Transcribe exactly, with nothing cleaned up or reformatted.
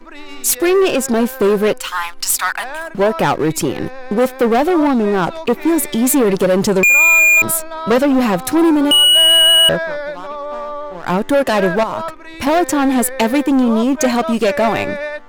Spring is my favorite time to start a new workout routine. With the weather warming up, it feels easier to get into the routines. Whether you have twenty minutes or outdoor guided walk, Peloton has everything you need to help you get going.